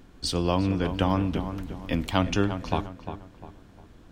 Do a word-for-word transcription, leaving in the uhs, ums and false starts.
So long the dawn encounter clock.